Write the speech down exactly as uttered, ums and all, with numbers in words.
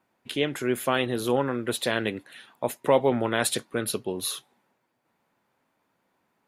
He came to refine his own understanding of proper monastic principles.